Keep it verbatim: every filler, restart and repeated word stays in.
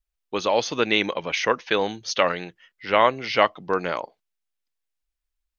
was also the name of a short film starring Jean-Jacques Burnel.